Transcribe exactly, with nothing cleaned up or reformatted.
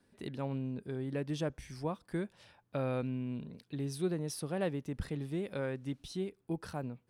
eh bien, on, euh, il a déjà pu voir que euh, les os d'Agnès Sorel avaient été prélevés euh, des pieds au crâne.